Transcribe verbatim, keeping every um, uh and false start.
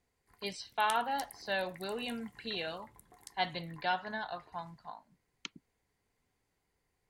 His father, Sir William Peel, had been Governor of Hong Kong.